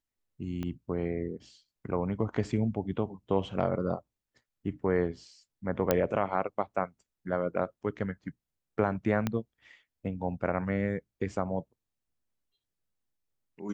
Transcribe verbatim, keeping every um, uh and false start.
y pues lo único es que sí es un poquito costoso, la verdad, y pues me tocaría trabajar bastante. La verdad, pues que me estoy planteando en comprarme esa moto.